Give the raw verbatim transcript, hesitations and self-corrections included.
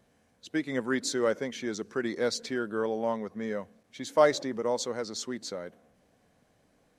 Speaking of Ritsu, I think she is a pretty S-tier girl along with Mio. She's feisty, but also has a sweet side.